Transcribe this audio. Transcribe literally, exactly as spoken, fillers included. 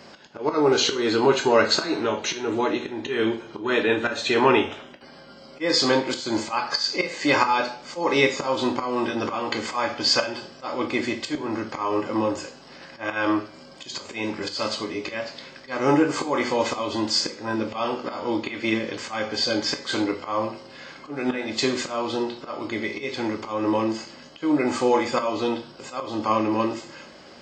Now what I want to show you is a much more exciting option of what you can do, a way to invest your money. Here's some interesting facts. If you had forty-eight thousand pounds in the bank at five percent, that would give you two hundred pounds a month. Um, just off the interest, that's what you get. If you had one hundred forty-four thousand pounds sticking in the bank, that will give you at five percent six hundred pounds. one hundred ninety-two thousand pounds, that will give you eight hundred pounds a month. two hundred forty thousand pounds, one thousand pounds a month.